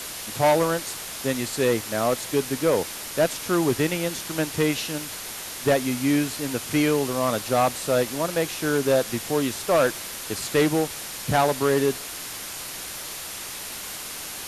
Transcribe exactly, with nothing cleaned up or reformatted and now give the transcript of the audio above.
tolerance, then you say, now it's good to go. That's true with any instrumentation that you use in the field or on a job site. You want to make sure that before you start, it's stable, calibrated,